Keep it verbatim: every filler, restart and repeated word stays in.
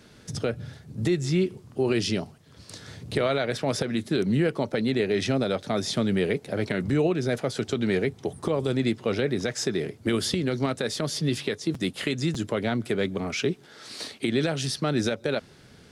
dédié aux régions, qui aura la responsabilité de mieux accompagner les régions dans leur transition numérique, avec un bureau des infrastructures numériques pour coordonner les projets et les accélérer, mais aussi une augmentation significative des crédits du programme Québec branché et l'élargissement des appels à